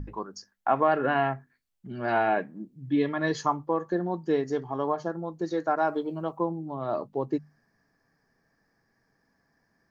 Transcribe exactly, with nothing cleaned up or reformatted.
করেছে। আবার বিয়ে মানে সম্পর্কের মধ্যে যে ভালোবাসার মধ্যে যে তারা বিভিন্ন রকম প্রতি